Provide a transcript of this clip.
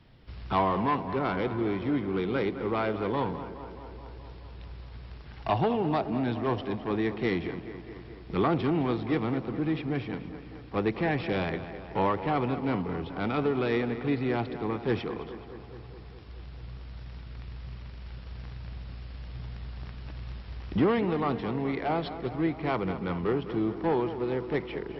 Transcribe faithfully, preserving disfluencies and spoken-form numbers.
Our monk guide, who is usually late, arrives alone. A whole mutton is roasted for the occasion. The luncheon was given at the British Mission for the Kashag, or cabinet members, and other lay and ecclesiastical officials. During the luncheon, we asked the three cabinet members to pose for their pictures.